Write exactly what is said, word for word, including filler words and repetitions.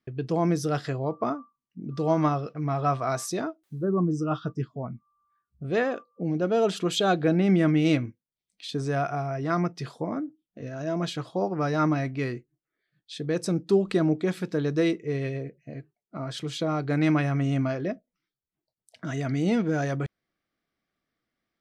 בדרום מזרח אירופה, בדרום מערב אסיה ובמזרח התיכון. והוא מדבר על שלושה אגנים ימיים, שזה הים התיכון, הים השחור והים האגאי, שבעצם טורקיה מוקפת על ידי אה, אה, השלושה אגנים הימיים האלה, הימיים והיבשתיים.